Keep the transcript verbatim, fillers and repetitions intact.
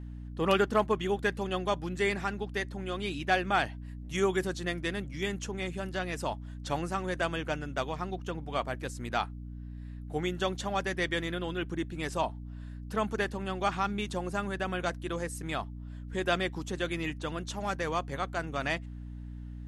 도널드 트럼프 미국 대통령과 문재인 한국 대통령이 이달 말 뉴욕에서 진행되는 유엔 총회 현장에서 정상회담을 갖는다고 한국 정부가 밝혔습니다. 고민정 청와대 대변인은 오늘 브리핑에서 트럼프 대통령과 한미 정상회담을 갖기로 했으며 회담의 구체적인 일정은 청와대와 백악관 간에